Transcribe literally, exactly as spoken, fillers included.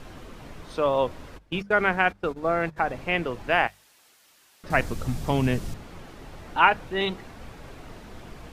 So he's gonna have to learn how to handle that type of component. I think